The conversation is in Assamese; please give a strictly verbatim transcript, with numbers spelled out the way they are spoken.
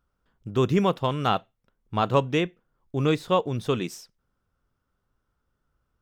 দধি মথন নাট মাধৱদেৱ, ঊনৈছশ ঊনচল্লিছ